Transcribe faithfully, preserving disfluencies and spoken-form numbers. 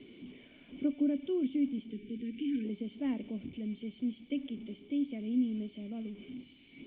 Prokuratuur süüdistab teda kehalises väärkohtlemises, mis tekitas teisele inimese valu.